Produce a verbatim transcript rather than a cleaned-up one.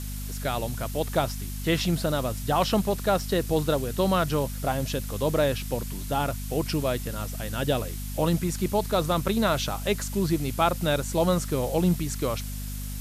es ká lomka podcasty. Teším sa na vás v ďalšom podcaste, pozdravuje Tomáčo, prajem všetko dobré, športu zdar, počúvajte nás aj naďalej. Olympijský podcast vám prináša exkluzívny partner Slovenského olympijského